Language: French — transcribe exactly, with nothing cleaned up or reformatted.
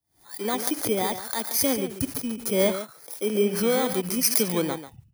L'amphithéâtre attire les pique-niqueurs et les joueurs de disques volants.